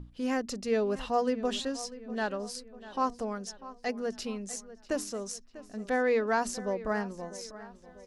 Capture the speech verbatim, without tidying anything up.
He had to deal with holly bushes, nettles, hawthorns, eglantines, thistles, and very irascible brambles.